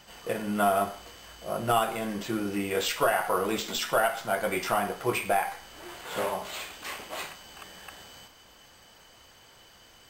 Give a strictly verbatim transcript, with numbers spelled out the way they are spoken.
and uh, uh, not into the uh, scrap, or at least the scrap's not going to be trying to push back. So